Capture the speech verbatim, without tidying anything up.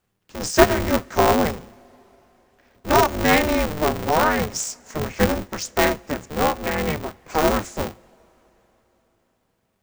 Consider your calling. Not many were wise from a human perspective. Not many were powerful.